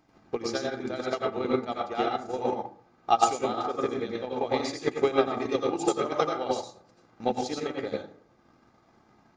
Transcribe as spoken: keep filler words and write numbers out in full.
Policiais militares de Cabo Boi, Capiar, foram acionados para atendimento à ocorrência que foi na Avenida Augusta Bel da Costa, uma oficina mecânica.